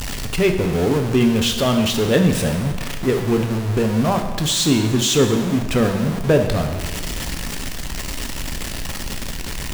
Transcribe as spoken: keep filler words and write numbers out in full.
capable of being astonished at anything, it would have been not to see his servant return at bedtime.